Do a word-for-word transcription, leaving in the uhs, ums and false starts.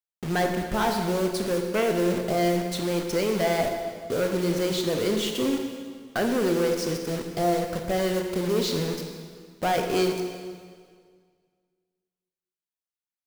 It might be possible to go further and to maintain that the organization of industry under the rate system and competitive conditions by it